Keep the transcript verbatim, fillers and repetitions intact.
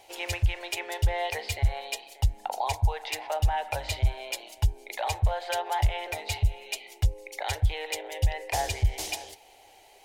Gimme, gimme, gimme medicine. I won't put you for my cushion. You don't bust up my energy. You don't kill me mentally.